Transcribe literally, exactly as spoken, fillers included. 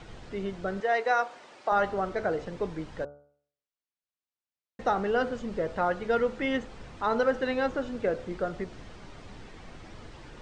Hit बन जाएगा part one का कलेक्शन को बीट कर। तमिलनाडु सेशन के थर्टी का रुपीज़, आंध्र प्रदेश तेलंगाना सेशन के थ्री